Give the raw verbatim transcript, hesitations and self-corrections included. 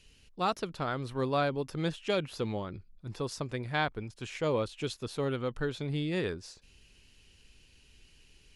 Lots of times we're liable to misjudge someone until something happens to show us just the sort of a person he is.